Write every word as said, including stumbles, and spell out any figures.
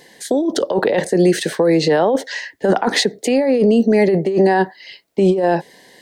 voelt ook echt de liefde voor jezelf, dan accepteer je niet meer de dingen die je